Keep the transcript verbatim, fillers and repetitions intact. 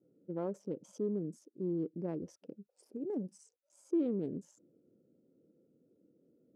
Назывался Сименс и Галлевский. Siemens? Сименс.